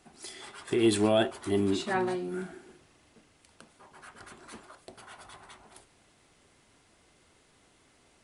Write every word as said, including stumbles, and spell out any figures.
If it is right, then Chalene.